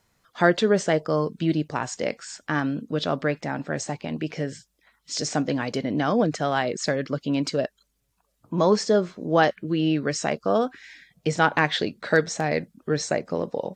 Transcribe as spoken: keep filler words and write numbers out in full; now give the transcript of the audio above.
hard-to-recycle beauty plastics, um, which I'll break down for a second because it's just something I didn't know until I started looking into it. Most of what we recycle is not actually curbside recyclable.